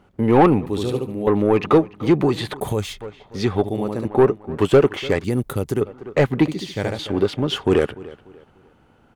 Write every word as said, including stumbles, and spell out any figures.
میون بزرگ مول موج گو یہ بوزتھ خوش زِ حکومتن کوٚر بزرگ شہرین خٲطرٕ ایف ڈی کِس شرح سوٗدس منٛز ہُرٮ۪ر۔